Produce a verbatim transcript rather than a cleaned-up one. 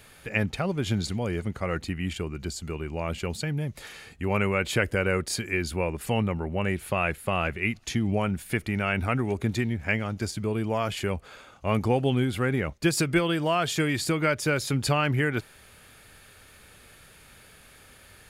And television as well. You haven't caught our T V show, The Disability Law Show, same name. You want to uh, check that out as well. The phone number, one eight five five, eight two one, five nine zero zero. We'll continue. Hang on, Disability Law Show on Global News Radio. Disability Law Show, you still got uh, some time here to...